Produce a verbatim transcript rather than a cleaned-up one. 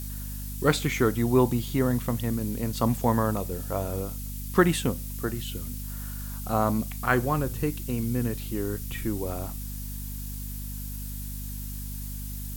rest assured you will be hearing from him in, in some form or another uh, pretty soon, pretty soon. Um, I want to take a minute here to uh,